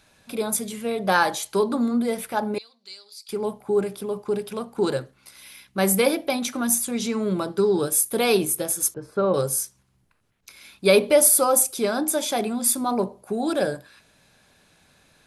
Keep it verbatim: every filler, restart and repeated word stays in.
Criança de verdade. Todo mundo ia ficar, meu Deus, que loucura, que loucura, que loucura. Mas de repente começa a surgir uma, duas, três dessas pessoas. E aí pessoas que antes achariam isso uma loucura